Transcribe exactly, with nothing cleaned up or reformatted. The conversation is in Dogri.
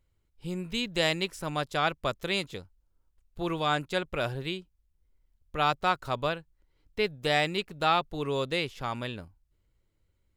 हिंदी दैनिक समाचार-पत्रें च पूर्वांचल प्रहरी, प्रातः खबर ते दैनिक दा पूर्वोदय शामल न।